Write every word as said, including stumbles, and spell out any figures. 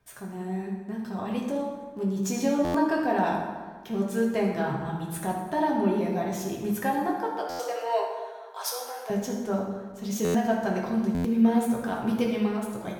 すかね。なんか割ともう日常の中から共通点が、まあ、見つかったら盛り上がるし、見つからなかったとしても、あ、そうなんだ、ちょっとそれ知らなかったんで今度行ってみますとか見てみますとか言っ